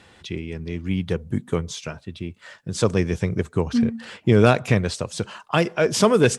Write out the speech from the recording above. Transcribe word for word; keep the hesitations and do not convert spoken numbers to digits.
and they read a book on strategy and suddenly they think they've got mm. it, you know, that kind of stuff. So I, I some of this